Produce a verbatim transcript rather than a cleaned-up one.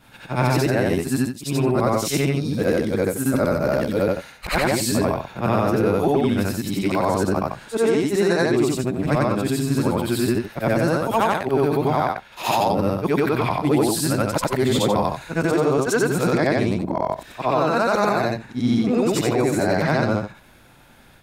啊，这个也是进入到迁移的一个资本的一个开始啊，啊，这个货币呢是节节高升啊，所以现在的流行股票呢，就是这种就是反正不好有不好，好呢有更好，有势呢才可以说啊，那这个政策概念股啊，好，那当然以目前为止来看呢。